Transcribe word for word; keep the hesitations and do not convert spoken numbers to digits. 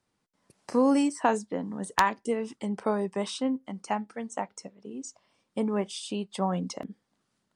Pooley's husband was active in prohibition and temperance activities, in which she joined him.